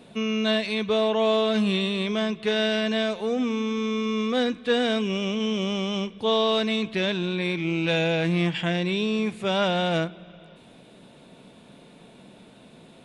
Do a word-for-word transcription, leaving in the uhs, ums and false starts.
إن إبراهيم كان أمة قانتا لله حنيفا